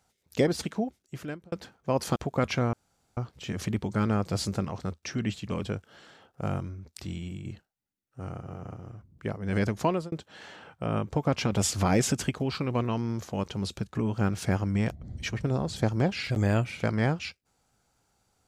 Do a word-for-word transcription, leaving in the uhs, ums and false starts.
Gelbes Trikot, Yves Lampaert, Wout van Pogačar, Filippo Ganna, das sind dann auch natürlich die Leute, ähm, die äh, ja in der Wertung vorne sind. Äh, Pogačar das weiße Trikot schon übernommen vor Thomas Pitcock, Vermeer, wie spricht man das aus? Vermeersch? Vermeersch. Vermeersch.